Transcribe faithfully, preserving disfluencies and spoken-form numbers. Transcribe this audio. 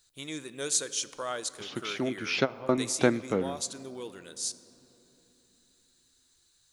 Construction du Sharon Temple.